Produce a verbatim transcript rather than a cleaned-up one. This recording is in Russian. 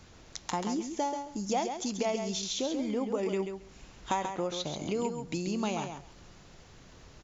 Алиса, я тебя еще люблю, хорошая, любимая.